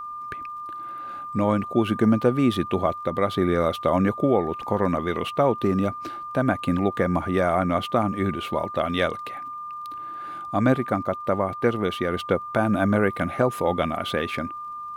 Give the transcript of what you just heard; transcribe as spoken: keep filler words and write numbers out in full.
Noin kuusikymmentäviisituhatta brasilialaista on jo kuollut koronavirustautiin ja tämäkin lukema jää ainoastaan Yhdysvaltaan jälkeen. Amerikan kattava terveysjärjestö Pan American Health Organization